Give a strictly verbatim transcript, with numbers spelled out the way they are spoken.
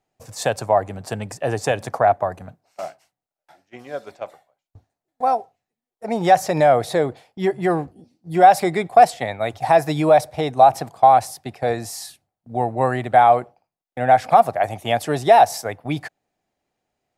sets of arguments, and as I said, it's a crap argument. All right. Gene, you have the tougher question. Well, I mean, yes and no. So you're, you're, you ask a good question. Like, has the U S paid lots of costs because we're worried about international conflict? I think the answer is yes. Like, we